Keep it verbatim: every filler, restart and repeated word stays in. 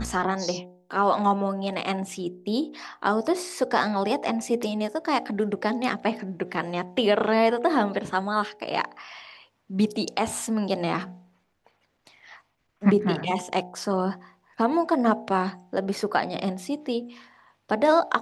Penasaran deh. Kalau ngomongin N C T, aku tuh suka ngelihat N C T ini tuh kayak kedudukannya apa ya kedudukannya tiernya itu tuh hampir sama lah kayak B T S mungkin ya. B T S, EXO. Kamu kenapa lebih sukanya N C T? Padahal